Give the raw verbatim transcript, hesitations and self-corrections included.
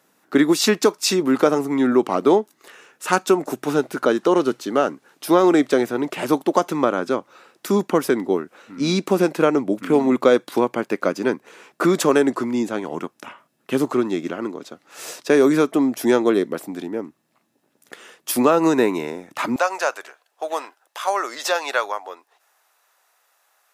그리고 실적치 물가 상승률로 봐도 사 점 구 퍼센트까지 떨어졌지만 중앙은행 입장에서는 계속 똑같은 말 하죠. 이 퍼센트 골, 음. 이 퍼센트라는 목표 음. 물가에 부합할 때까지는 그 전에는 금리 인상이 어렵다. 계속 그런 얘기를 하는 거죠. 제가 여기서 좀 중요한 걸 말씀드리면 중앙은행의 담당자들을 혹은 파월 의장이라고 한번